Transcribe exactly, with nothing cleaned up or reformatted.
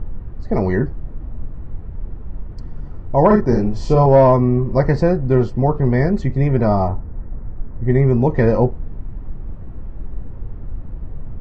It's kind of weird. Alright then, so um, like I said, there's more commands. You can even uh, you can even look at it. Oh.